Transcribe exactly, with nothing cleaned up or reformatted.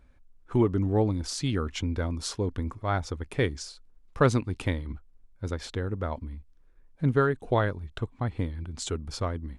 who had been rolling a sea urchin down the sloping glass of a case, presently came, as I stared about me, and very quietly took my hand and stood beside me.